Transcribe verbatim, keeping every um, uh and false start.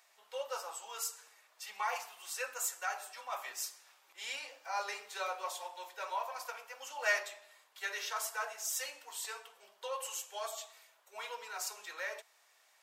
todas as ruas de mais de duzentas cidades de uma vez. E, além de, do asfalto no Vida Nova, nós também temos o L E D, que é deixar a cidade cem por cento com todos os postes com iluminação de L E D.